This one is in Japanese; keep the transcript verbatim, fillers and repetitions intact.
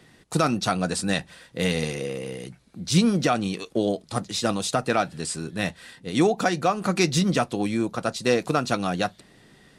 九段ちゃんがですね、えー、神社にをたあの仕立てられてですね、妖怪願掛け神社という形で九段ちゃんがやって